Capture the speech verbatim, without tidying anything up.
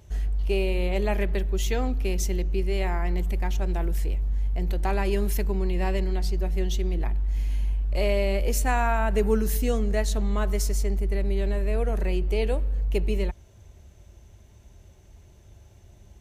que es la repercusión que se le pide, a, en este caso, a Andalucía. En total hay once comunidades en una situación similar. Eh, esa devolución de esos más de sesenta y tres millones de euros, reitero, que pide la